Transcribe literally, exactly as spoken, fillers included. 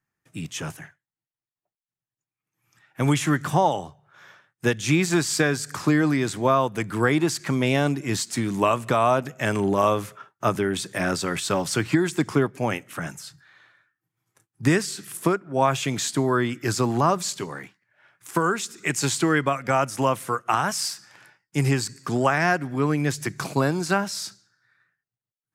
each other. And we should recall that Jesus says clearly as well, the greatest command is to love God and love others as ourselves. So here's the clear point, friends. This foot washing story is a love story. First, it's a story about God's love for us in his glad willingness to cleanse us.